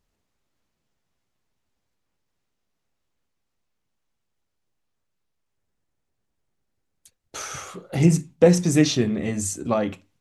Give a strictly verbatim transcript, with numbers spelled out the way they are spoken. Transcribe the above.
His best position is like